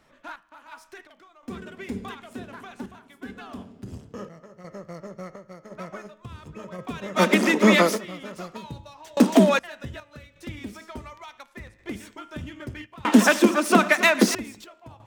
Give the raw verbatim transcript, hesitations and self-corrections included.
Ha ha ha, stick, I'm gonna rock the beatbox in the best fucking rhythm. Now with the mind-blowing body rockin' D J M C, to all the whole boys and the young ladies, we're gonna rock a fist beat with the human beatbox. And to the sucker M Cs.